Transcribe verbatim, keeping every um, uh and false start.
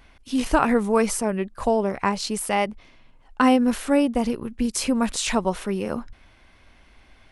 He thought her voice sounded colder as she said, "I am afraid that it would be too much trouble for you."